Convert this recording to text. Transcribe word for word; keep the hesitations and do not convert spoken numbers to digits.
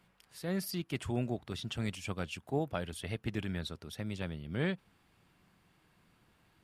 센스 있게 좋은 곡도 신청해 주셔가지고 바이러스 해피 들으면서 또 세미자매님을